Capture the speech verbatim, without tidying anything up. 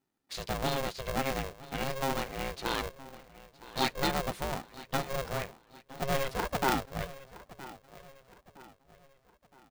She don't really wish to do anything at any moment, at any time. Like never before. Don't you agree?